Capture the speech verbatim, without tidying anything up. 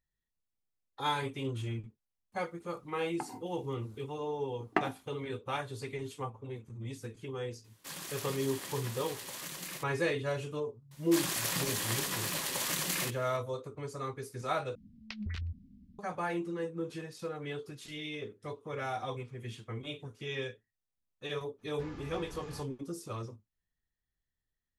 Ah, entendi. Cara, porque- mas, ô, mano, eu vou. Tá ficando meio tarde, eu sei que a gente marcou meio tudo isso aqui, mas eu tô meio corridão. Mas é, já ajudou muito, muito, muito mesmo. Eu já vou estar começando uma pesquisada. Vou acabar indo na- no direcionamento de procurar alguém para investir para mim, porque eu, eu realmente sou uma pessoa muito ansiosa.